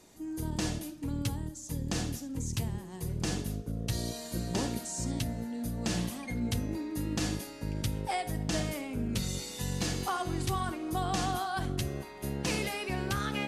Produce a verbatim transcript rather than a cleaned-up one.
Everything, always wanting more. He leave you long